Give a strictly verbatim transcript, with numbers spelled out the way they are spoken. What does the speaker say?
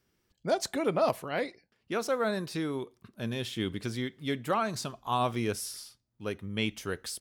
That's good enough, right? You also run into an issue because you, you're drawing some obvious, like, matrix